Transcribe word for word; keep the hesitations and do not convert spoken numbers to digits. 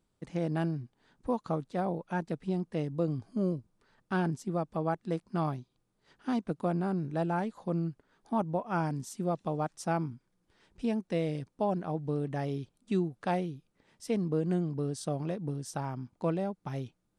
แท้นั้นพวกเขาเจ้าอาจจะเพียงแต่เบิ่งรูปอ่านชีวประวัติเล็กน้อยให้ไปกว่านั้นหลายๆคนฮอดบ่อ่านชีวประวัติซ้ำเพียงแต่ป้อนเอาเบอร์ใดอยู่ใกล้เช่นเบอร์หนึ่งเบอร์สองและเบอร์สามก็แล้วไป